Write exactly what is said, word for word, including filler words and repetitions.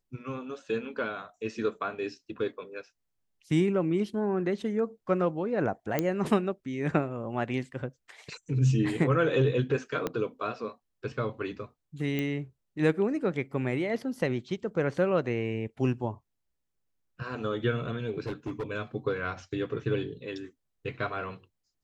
No, no sé, nunca he sido fan de ese tipo de comidas. Sí, lo mismo. De hecho, yo cuando voy a la playa no, no pido mariscos. Sí, bueno, el, el- el pescado te lo paso, pescado frito. Sí. Y lo que único que comería es un cevichito, pero solo de pulpo. Ah, no, yo no- a mí no me gusta el pulpo, me da un poco de asco, yo prefiero el, el de camarón.